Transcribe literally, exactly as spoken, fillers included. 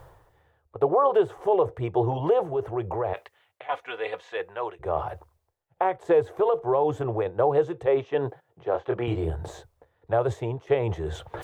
But the world is full of people who live with regret after they have said no to God. Acts says Philip rose and went, no hesitation, just obedience. Now the scene changes.